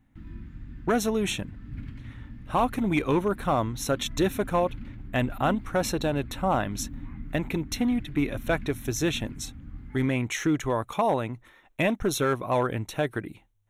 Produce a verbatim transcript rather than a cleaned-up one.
Resolution. How can we overcome such difficult and unprecedented times and continue to be effective physicians, remain true to our calling, and preserve our integrity?